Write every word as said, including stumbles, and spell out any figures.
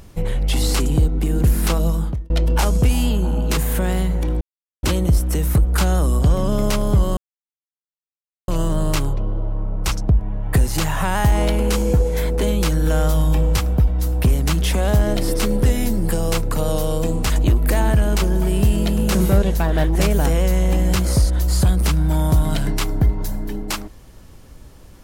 You see it beautiful. I'll be your friend when it's difficult. Cause you're high, then you're low. Give me trust and then go cold. You gotta believe. Promoted by Mandela.